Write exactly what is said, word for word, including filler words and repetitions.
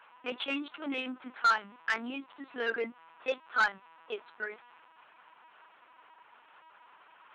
They changed the name to Time and used the slogan, "Take time, it's free."